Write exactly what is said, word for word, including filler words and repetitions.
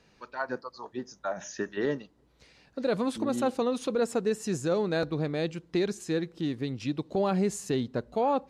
Boa tarde a todos os ouvintes da C B N. André, vamos começar e... falando sobre essa decisão, né, do remédio ter ser que vendido com a receita. Qual